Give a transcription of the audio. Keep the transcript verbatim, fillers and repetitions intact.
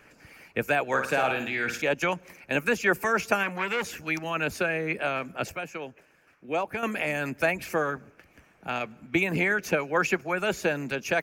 if that works out into your schedule. And if this is your first time with us, we want to say um, a special welcome and thanks for uh, being here to worship with us and to check